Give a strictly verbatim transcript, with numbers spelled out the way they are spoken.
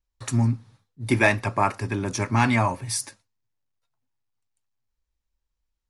Dortmund diventa parte della Germania Ovest.